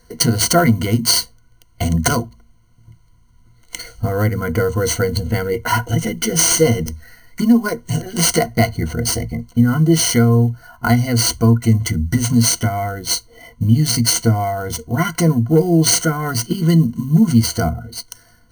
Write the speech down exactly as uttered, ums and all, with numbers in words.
to the starting gates and go. Alrighty, my Dark Horse friends and family, like I just said, you know what, let's step back here for a second. You know, on this show, I have spoken to business stars, music stars, rock and roll stars, even movie stars.